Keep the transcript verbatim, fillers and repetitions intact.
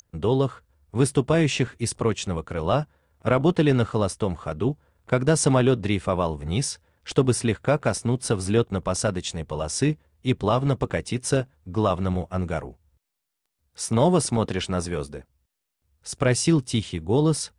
долах, выступающих из прочного крыла, работали на холостом ходу, когда самолет дрейфовал вниз, чтобы слегка коснуться взлетно-посадочной полосы и плавно покатиться к главному ангару. «Снова смотришь на звезды?» — спросил тихий голос,